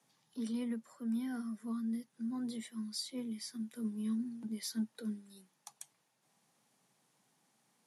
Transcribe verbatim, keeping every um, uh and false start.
Il est le premier à avoir nettement différencié les symptômes yang des symptômes yin.